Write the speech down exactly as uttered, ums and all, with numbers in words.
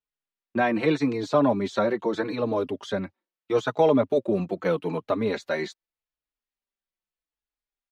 Näin Helsingin Sanomissa erikoisen ilmoituksen, jossa kolme pukuun pukeutunutta miestä istui.